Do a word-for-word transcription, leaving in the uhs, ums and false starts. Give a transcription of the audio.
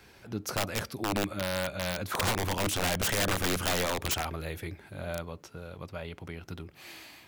Het gaat echt om uh, uh, het voorkomen van rampselijden, beschermen van je vrije open samenleving. Uh, wat, uh, wat wij hier proberen te doen.